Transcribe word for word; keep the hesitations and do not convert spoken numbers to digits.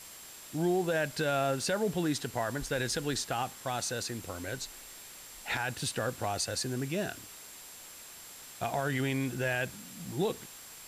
rule that uh, several police departments that had simply stopped processing permits had to start processing them again, uh, arguing that, look,